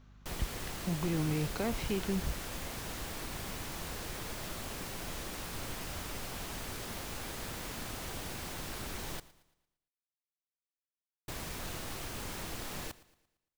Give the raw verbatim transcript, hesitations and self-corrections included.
Угрюм-река фильм.